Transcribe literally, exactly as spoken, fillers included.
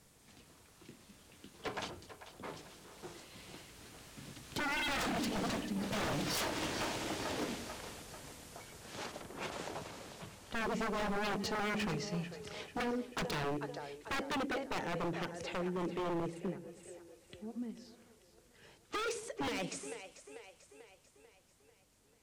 Don't you think they have a right to know, Tracy? No, I don't. I don't. They've been a bit better than perhaps Terry wouldn't be in this mess. What mess? This mess!